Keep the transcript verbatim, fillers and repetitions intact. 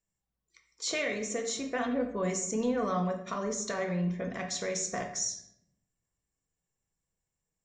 Cherry said she found her voice singing along with Polly Styrene from X-Ray Spex.